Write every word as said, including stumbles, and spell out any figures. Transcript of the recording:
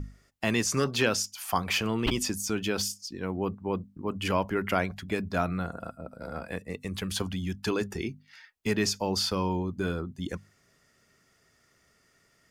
And it's not just functional needs; it's not just, you know, what what what job you're trying to get done uh, uh, in terms of the utility. It is also the the